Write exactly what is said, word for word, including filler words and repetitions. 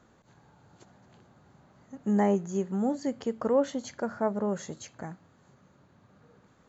найди в музыке крошечка хаврошечка